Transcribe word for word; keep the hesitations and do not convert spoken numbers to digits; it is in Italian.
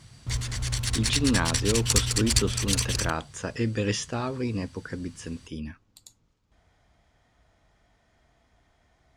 Il ginnasio, costruito su una terrazza, ebbe restauri in epoca bizantina.